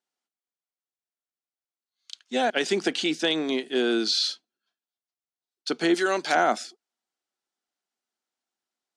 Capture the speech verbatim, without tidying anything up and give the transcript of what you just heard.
Yeah, I think the key thing is to pave your own path.